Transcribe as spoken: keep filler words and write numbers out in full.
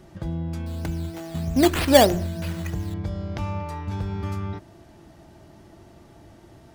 Mix well.